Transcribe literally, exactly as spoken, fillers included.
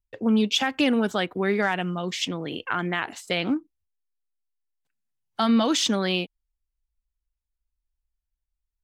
when you check in with like where you're at emotionally on that thing, emotionally,